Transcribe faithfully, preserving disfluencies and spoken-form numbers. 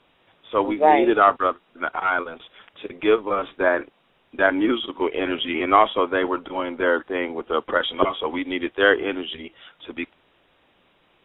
So we right. needed our brothers in the islands to give us that that musical energy, and also they were doing their thing with the oppression also. We needed their energy to be